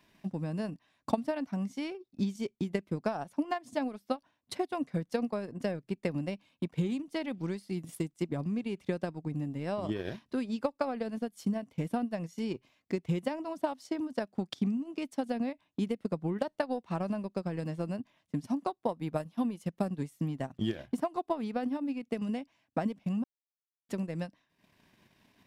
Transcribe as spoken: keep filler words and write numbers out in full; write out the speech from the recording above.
보면은 검찰은 당시 이, 이 대표가 성남시장으로서 최종 결정권자였기 때문에 이 배임죄를 물을 수 있을지 면밀히 들여다보고 있는데요. 예. 또 이것과 관련해서 지난 대선 당시 그 대장동 사업 실무자 고 김문기 처장을 이 대표가 몰랐다고 발언한 것과 관련해서는 지금 선거법 위반 혐의 재판도 있습니다. 예. 이 선거법 위반 혐의이기 때문에 만약 백만 원 결정되면